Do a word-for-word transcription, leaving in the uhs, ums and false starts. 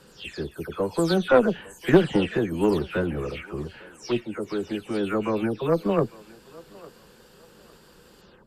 Часть это колхозная сада, верхняя часть горы сального рассола. Очень такое смешное забавное полотно.